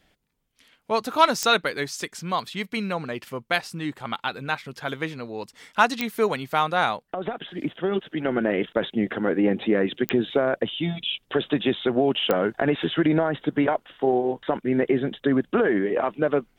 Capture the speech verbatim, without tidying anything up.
Well, to kind of celebrate those six months, you've been nominated for Best Newcomer at the National Television Awards. How did you feel when you found out? I was absolutely thrilled to be nominated for Best Newcomer at the N T As because uh, a huge, prestigious award show, and it's just really nice to be up for something that isn't to do with Blue. I've never